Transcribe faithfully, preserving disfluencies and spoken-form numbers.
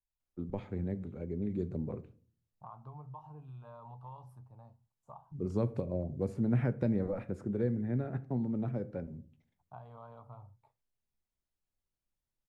البحر هناك بيبقى جميل جدا برضه. وعندهم البحر المتوسط هناك، صح؟ بالظبط اه، بس من الناحيه التانيه بقى، احنا اسكندريه من هنا هم من الناحيه التانيه. ايوه ايوه فاهم.